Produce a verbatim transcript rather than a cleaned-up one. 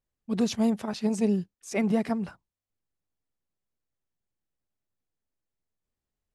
مودريتش ما ينفعش ينزل تسعين دقيقة كاملة.